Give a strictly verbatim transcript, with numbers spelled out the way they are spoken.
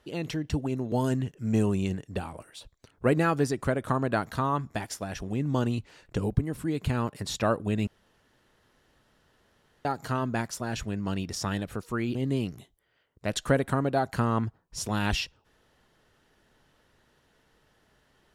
Entered to win one million dollars. Right now, visit creditkarma.com backslash win money to open your free account and start winning. .com backslash win money to sign up for free winning. That's creditkarma.com slash